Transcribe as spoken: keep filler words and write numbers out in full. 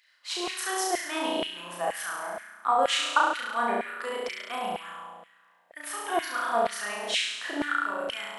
She makes friends with many evenings that summer, although she often wondered how good it did anyhow, and sometimes went home deciding that she could not go again.